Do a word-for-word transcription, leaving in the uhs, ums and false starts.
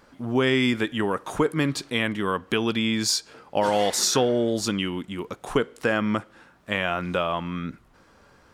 way that your equipment and your abilities are all souls, and you, you equip them, and um,